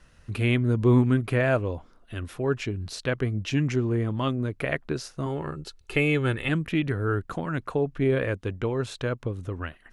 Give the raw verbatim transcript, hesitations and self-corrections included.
Came the booming cattle, and Fortune, stepping gingerly among the cactus thorns, came and emptied her cornucopia at the doorstep of the ranch.